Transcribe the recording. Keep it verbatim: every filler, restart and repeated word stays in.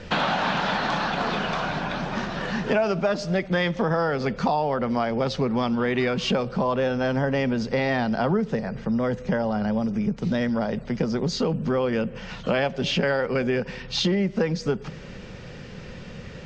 You know, the best nickname for her is a caller to my Westwood One radio show called in, and her name is Ann, uh, Ruth Ann from North Carolina. I wanted to get the name right because it was so brilliant that I have to share it with you. She thinks that